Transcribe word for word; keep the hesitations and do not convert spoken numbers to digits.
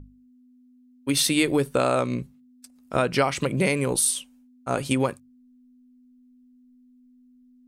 We see it with um, uh, Josh McDaniels. Uh, he went